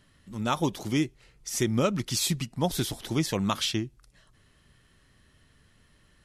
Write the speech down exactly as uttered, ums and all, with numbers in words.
On a retrouvé ces meubles qui subitement se sont retrouvés sur le marché.